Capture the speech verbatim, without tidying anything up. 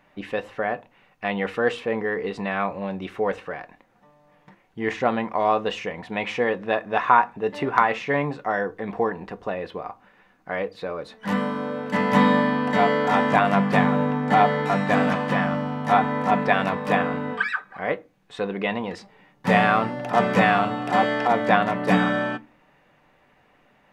the fifth fret, and your first finger is now on the fourth fret. You're strumming all the strings. Make sure that the high, the two high strings are important to play as well. All right, so it's up, up, down, up, down, up, up, down, up, down, up, up, down, up, down. All right, so the beginning is down, up, down, up, up, down, up, down.